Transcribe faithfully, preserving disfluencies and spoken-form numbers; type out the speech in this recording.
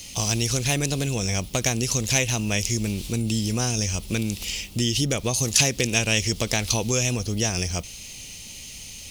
อ๋ออันนี้คนไข้ไม่ต้องเป็นห่วงเลยครับประกันที่คนไข้ทำไว้คือมันมันดีมากเลยครับมันดีที่แบบว่าคนไข้เป็นอะไรคือประกัน cover ให้หมดทุกอย่างเลยครับ